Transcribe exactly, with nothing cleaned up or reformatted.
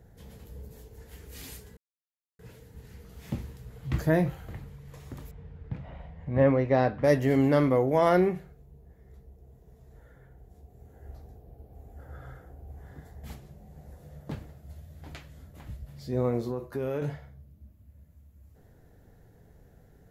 Okay. And then we got bedroom number one. Ceilings look good.